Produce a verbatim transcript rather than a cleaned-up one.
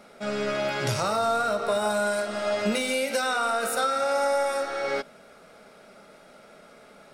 धापा निदासा